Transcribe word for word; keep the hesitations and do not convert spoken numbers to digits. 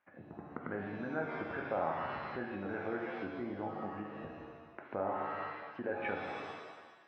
Mais une menace se prépare, celle d'une révolte de paysans conduite par Tsilhatchoff.